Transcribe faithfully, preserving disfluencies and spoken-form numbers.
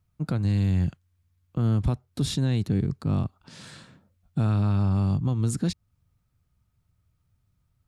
なんかね、うん、パッとしないというか、ああ、まあ難しい